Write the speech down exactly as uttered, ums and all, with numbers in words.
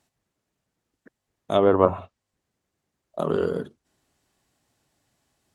A ver, va. A ver.